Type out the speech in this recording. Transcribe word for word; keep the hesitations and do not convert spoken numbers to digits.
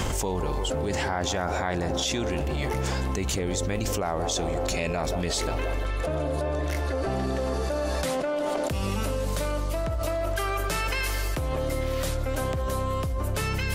photos with Hajang Highland children here. They carry many flowers, so you cannot miss them.